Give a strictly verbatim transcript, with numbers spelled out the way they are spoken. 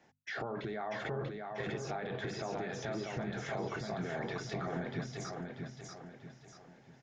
Shortly after, they decided to sell the establishment to focus on their artistic commitments.